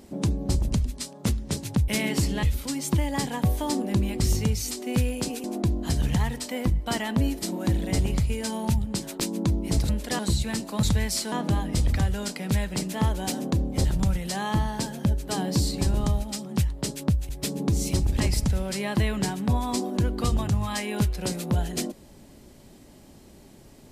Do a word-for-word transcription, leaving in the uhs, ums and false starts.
Es la fuiste la razón de mi existir. Adorarte para mí fue religión. En tus entrañas yo enconsbesaba el calor que me brindaba el amor y la pasión. Siempre la historia de un amor como no hay otro igual.